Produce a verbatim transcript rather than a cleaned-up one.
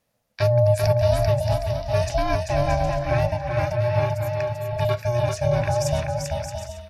Administrativa.